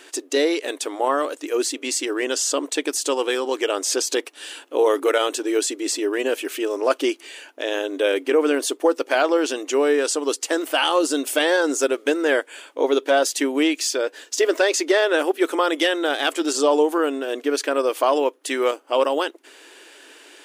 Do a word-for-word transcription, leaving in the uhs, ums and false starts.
today and tomorrow at the O C B C Arena. Some tickets still available. Get on Cystic or go down to the O C B C Arena if you're feeling lucky, and uh, get over there and support the Paddlers. Enjoy uh, some of those ten thousand fans that have been there over the past two weeks. Uh, Stephen, thanks again. I hope you'll come on again uh, after this is all over and, and give us kind of the follow-up to uh, how it all went.